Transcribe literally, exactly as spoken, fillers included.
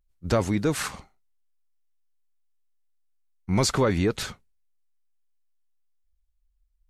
Давыдов, Москвовед,